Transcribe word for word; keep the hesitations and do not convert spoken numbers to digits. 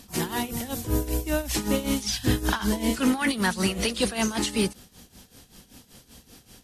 Light up your face. Uh, good morning, Madeline. Thank you very much for your